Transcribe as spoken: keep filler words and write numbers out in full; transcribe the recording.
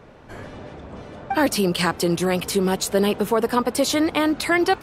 Our team captain drank too much the night before the competition and turned up